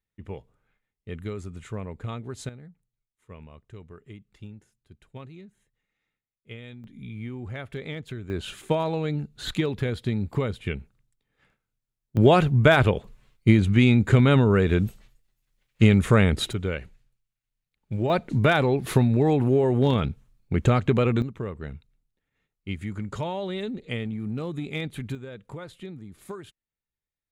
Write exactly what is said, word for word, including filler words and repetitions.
people. It goes at the Toronto Congress Centre from October eighteenth to twentieth. And you have to answer this following skill testing question. What battle is being commemorated in France today? What battle from World War One? We talked about it in the program. If you can call in and you know the answer to that question, the first